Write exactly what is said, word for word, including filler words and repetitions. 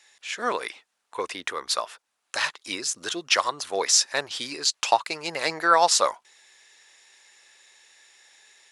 "Surely," quoth he to himself, "that is Little John's voice, and he is talking in anger also."